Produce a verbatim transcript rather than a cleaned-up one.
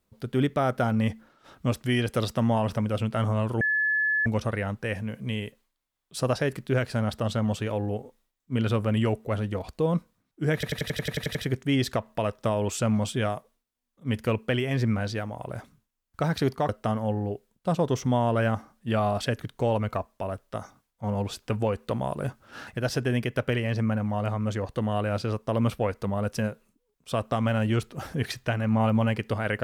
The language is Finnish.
Mutta ylipäätään niin noista viisisataa maalista, mitä se nyt N H L-runkosarjaan on tehnyt, niin sata seitsemänkymmentäyhdeksän näistä on semmoisia ollut, millä se on vienyt joukkueensa johtoon. yhdeksänkymmentäviisi kappaletta on ollut semmoisia, mitkä on ollut peli ensimmäisiä maaleja. kahdeksankymmentäkaksi on ollut tasoitusmaaleja ja seitsemänkymmentäkolme kappaletta on ollut sitten voittomaaleja. Ja tässä tietenkin, että peli ensimmäinen maalihan on myös johtomaali ja se saattaa olla myös voittomaali, että se saattaa mennä just yksittäinen maali monenkin tuohon eri